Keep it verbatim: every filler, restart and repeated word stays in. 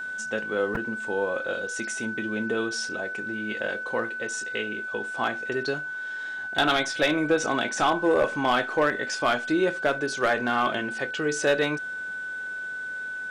that were written for sixteen bit uh, Windows, like the uh, Cork S A zero five editor. And I'm explaining this on an example of my Cork X five D. I've got this right now in factory settings.